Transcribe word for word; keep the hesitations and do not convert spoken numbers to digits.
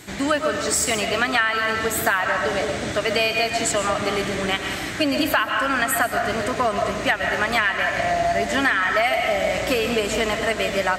due concessioni demaniali in quest'area dove appunto vedete ci sono delle dune, quindi di fatto non è stato tenuto conto il piano demaniale eh, regionale eh, che invece ne prevede la